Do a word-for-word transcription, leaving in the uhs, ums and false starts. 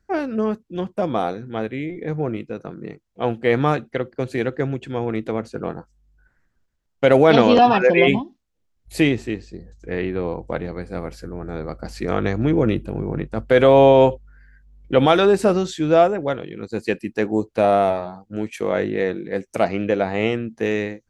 Ah, no, no está mal. Madrid es bonita también. Aunque es más, creo que considero que es mucho más bonita Barcelona. Pero ¿Y has bueno, ido a Barcelona? Madrid, sí, sí, sí. He ido varias veces a Barcelona de vacaciones. Muy bonita, muy bonita. Pero lo malo de esas dos ciudades, bueno, yo no sé si a ti te gusta mucho ahí el, el trajín de la gente.